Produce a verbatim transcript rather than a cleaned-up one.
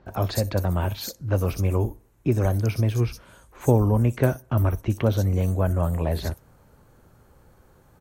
el setze de març de dos mil u i durant dos mesos fou l'única amb articles en llengua no anglesa.